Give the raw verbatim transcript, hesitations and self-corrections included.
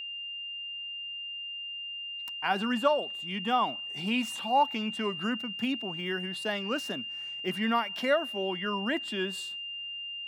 As a result, you don't. He's talking to a group of people here who's saying, listen, if you're not careful, your riches